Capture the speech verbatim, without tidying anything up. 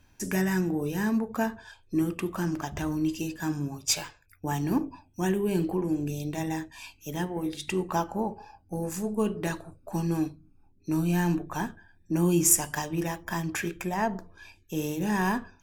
sigala ng'oyambuka n'otuuka mu katawuni k'e Kamwokya. Wano waliwo enkulungo endala era bw'ogituukako ovuga odda ku kkono n'oyambuka n'oyisa Kabira Country Club era